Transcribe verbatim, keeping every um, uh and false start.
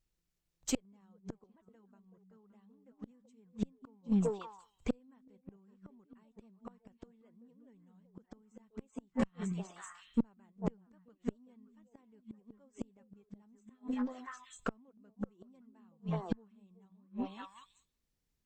Chuyện nào tôi cũng bắt đầu bằng một câu đáng được lưu truyền thiên cổ. Thế mà tuyệt đối không một ai thèm coi cả tôi lẫn những lời nói của tôi ra cái gì cả. Mà bản tưởng các bậc vĩ nhân phát ra được những câu gì đặc biệt lắm sao? Có một bậc vĩ nhân bảo mùa hè nóng.